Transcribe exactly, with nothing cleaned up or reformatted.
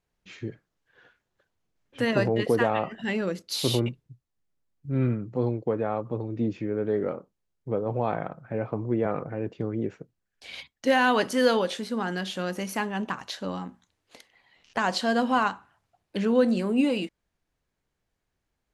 去，就对，不同我觉得国家、厦门很有趣。不同嗯不同国家、不同地区的这个文化呀，还是很不一样的，还是挺有意思。对啊，我记得我出去玩的时候，在香港打车，打车的话，如果你用粤语。